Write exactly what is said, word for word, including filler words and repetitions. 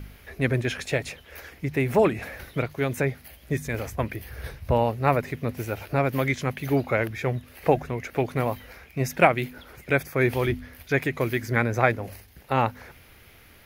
nie będziesz chcieć. I tej woli brakującej nic nie zastąpi. Bo nawet hipnotyzer, nawet magiczna pigułka, jakby się połknął czy połknęła, nie sprawi, wbrew twojej woli, że jakiekolwiek zmiany zajdą. A